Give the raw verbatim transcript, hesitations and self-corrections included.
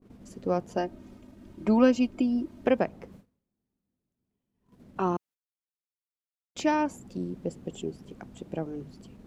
situace důležitý prvek. A částí bezpečnosti a připravenosti